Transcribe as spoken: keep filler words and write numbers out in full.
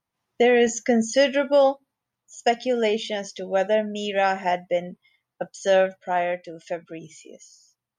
There is considerable speculation as to whether Mira had been observed prior to Fabricius.